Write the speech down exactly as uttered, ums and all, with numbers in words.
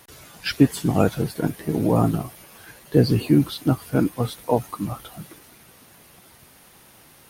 Spitzenreiter ist ein Peruaner, der sich jüngst nach Fernost aufgemacht hat.